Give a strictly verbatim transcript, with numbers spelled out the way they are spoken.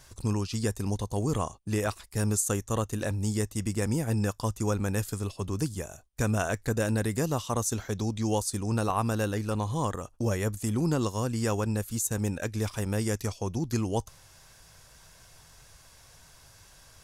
التكنولوجية المتطورة لإحكام السيطرة الأمنية بجميع النقاط والمنافذ الحدودية. كما أكد أن رجال حرس الحدود يواصلون العمل ليل نهار ويبذلون الغالي والنفيس من أجل حماية حدود الوطن